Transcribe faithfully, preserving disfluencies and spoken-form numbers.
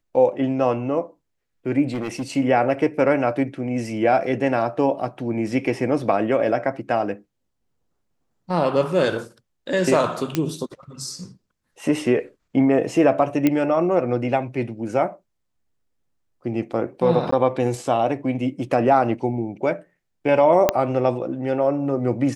Ho il nonno d'origine siciliana che però è nato in Tunisia ed è nato a Tunisi, che se non sbaglio è la capitale. Ah, davvero? Sì, Esatto, giusto, bravissimo. sì, sì. I miei- sì, la parte di mio nonno erano di Lampedusa, quindi poi prova, Ah, prova a pensare, quindi italiani comunque, però hanno lav- il mio nonno, il mio